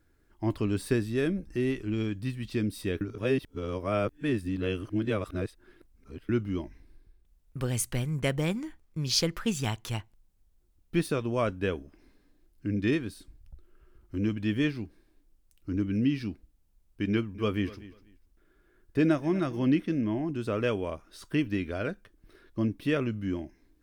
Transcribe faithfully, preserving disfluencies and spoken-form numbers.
entre le seizième et le dix-huitième siècle. Le Buan. Brespen d'Aben, Michel Priziac. Pisserdoa deu. Un deves, un ub de vejou, un ub mijou, un ub doa vejou. Tenaron agroniquement deux alewa, scribe des Galles, contre Pierre Le Buan.